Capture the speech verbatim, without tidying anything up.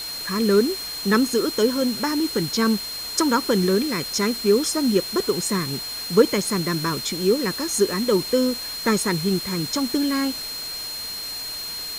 khá lớn, nắm giữ tới hơn ba mươi phần trăm, trong đó phần lớn là trái phiếu doanh nghiệp bất động sản, với tài sản đảm bảo chủ yếu là các dự án đầu tư, tài sản hình thành trong tương lai.